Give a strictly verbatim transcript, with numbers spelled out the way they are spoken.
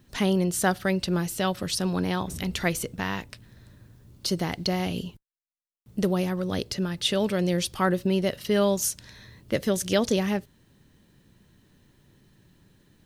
pain and suffering to myself or someone else and trace it back to that day. The way I relate to my children, there's part of me that feels that feels guilty. I have